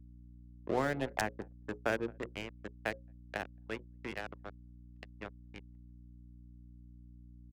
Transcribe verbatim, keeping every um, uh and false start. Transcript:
Warren and Atkins decided to aim the text at late Seattle and young people.